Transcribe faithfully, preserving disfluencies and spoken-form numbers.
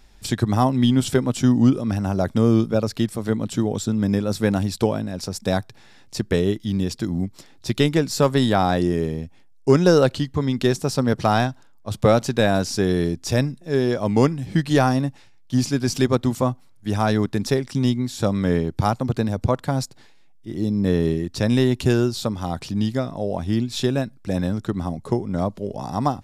F C København minus femogtyve ud, om han har lagt noget ud, hvad der skete for femogtyve år siden, men ellers vender historien altså stærkt tilbage i næste uge. Til gengæld så vil jeg øh, undlade at kigge på mine gæster, som jeg plejer, og spørge til deres øh, tand- øh, og mundhygiejne. Gisle, det slipper du for. Vi har jo Dentalklinikken som øh, partner på den her podcast. En øh, tandlægekæde, som har klinikker over hele Sjælland, blandt andet København K, Nørrebro og Amager.